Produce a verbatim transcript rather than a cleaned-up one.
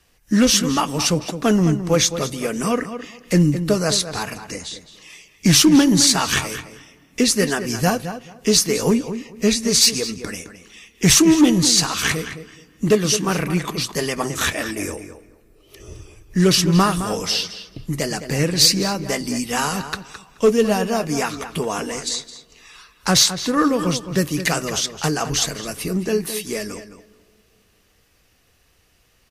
Los magos ocupan un puesto de honor en todas partes, y su mensaje es de Navidad, es de hoy, es de siempre. Es un mensaje de los más ricos del Evangelio. Los magos de la Persia, del Irak o de la Arabia actuales, astrólogos dedicados a la observación del cielo,